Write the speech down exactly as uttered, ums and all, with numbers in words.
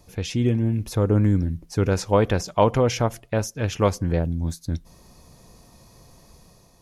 verschiedenen Pseudonymen, so dass Reuters Autorschaft erst erschlossen werden musste.